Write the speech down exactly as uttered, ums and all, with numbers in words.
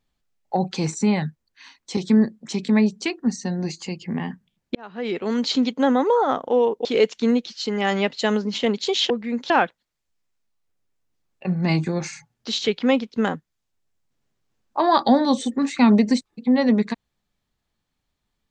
O kesin. Çekim çekime gidecek misin, dış çekime? Ya hayır, onun için gitmem ama o ki etkinlik için, yani yapacağımız nişan için ş- o günkü şart. E, Mecbur. Diş çekime gitmem. Ama onu da tutmuşken bir dış çekimde de birkaç